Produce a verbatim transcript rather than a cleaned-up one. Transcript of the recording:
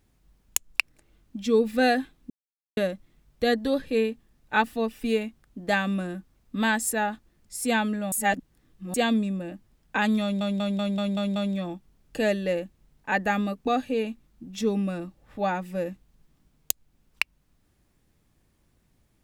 Dzo ve dze dedoxe afɔfie dame masa siamlɔ siamime anyɔnyɔnyɔnyɔnyɔ ke le adamekpɔxe dzome ƒoave.